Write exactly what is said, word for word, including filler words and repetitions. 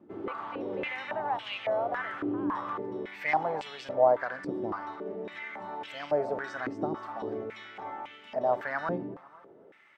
sixteen feet over the runway, girl. That is hot. Family is the reason why I got into flying. Family is the reason I stopped flying. And now family